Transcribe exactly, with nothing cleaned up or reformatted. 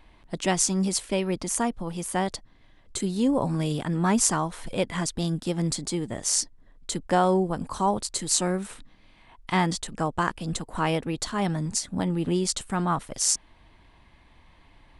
Addressing his favorite disciple, he said, "To you only and myself it has been given to do this, to go when called to serve, and to go back into quiet retirement when released from office."